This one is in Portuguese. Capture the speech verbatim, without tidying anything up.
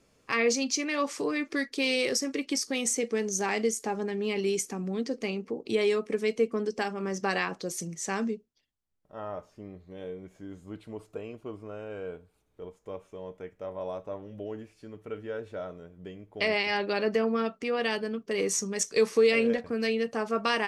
A Argentina eu fui porque eu sempre quis conhecer Buenos Aires, estava na minha lista há muito tempo, e aí eu aproveitei quando estava mais barato, assim, sabe? Ah, sim, né, nesses últimos tempos, né, pela situação até que tava lá, tava um bom destino pra viajar, né, bem em conta. É, agora deu uma piorada no preço, mas eu fui ainda É, quando ainda estava barato.